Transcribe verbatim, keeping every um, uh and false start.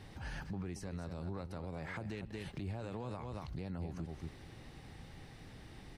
مبرزا ضرورة وضع حد لهذا الوضع لأنه في